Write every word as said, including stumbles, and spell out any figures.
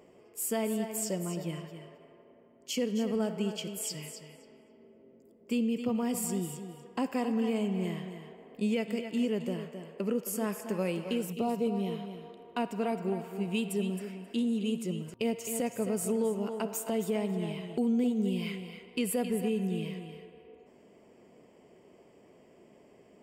Царица моя, черновладычица, Ты ми помози, окормляй мя, яко Ирода в руцах Твоих, избави мя от врагов видимых и невидимых, и от всякого злого обстояния, уныния и забвения.